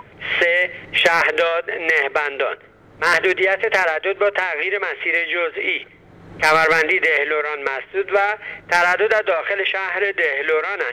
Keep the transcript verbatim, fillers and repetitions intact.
سه. شهداد نهبندان. محدودیت تردد با تغییر مسیر جزئی. کمربندی دهلوران مسدود و تردد در داخل شهر دهلوران